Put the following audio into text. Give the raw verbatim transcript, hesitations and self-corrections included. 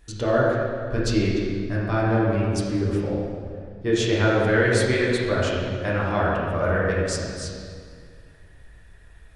She was dark, petite, and by no means beautiful, yet she had a very sweet expression and a heart of utter innocence.